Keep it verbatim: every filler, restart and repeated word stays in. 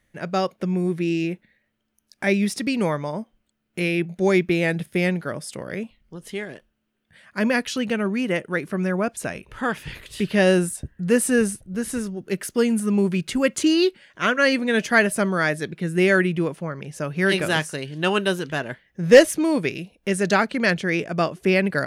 about the movie I Used to Be Normal, a boy band fangirl story. Let's hear it. I'm actually going to read it right from their website. Perfect. Because this is this is explains the movie to a T. I'm not even going to try to summarize it because they already do it for me. So here it exactly. goes. Exactly. No one does it better. This movie is a documentary about fangirls